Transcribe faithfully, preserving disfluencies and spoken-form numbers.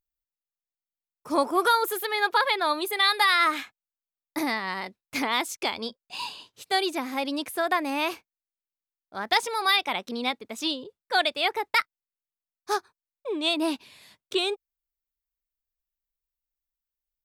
ここがおすすめのパフェのお店なんだ。あー、確かに一人じゃ入りにくそうだね。私も前から気になってたし、来れてよかった。あ、ねえねえ、けん